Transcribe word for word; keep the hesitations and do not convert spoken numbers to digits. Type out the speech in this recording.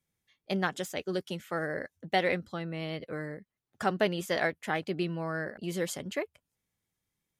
and not just like looking for better employment or companies that are trying to be more user-centric?